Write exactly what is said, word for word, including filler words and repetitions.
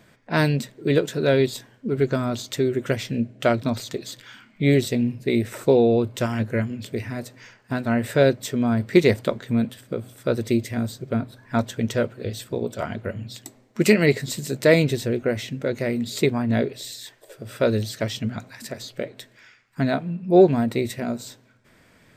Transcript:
And we looked at those with regards to regression diagnostics using the four diagrams we had, and I referred to my P D F document for further details about how to interpret those four diagrams. We didn't really consider the dangers of regression, but again, see my notes for further discussion about that aspect. Find out all my details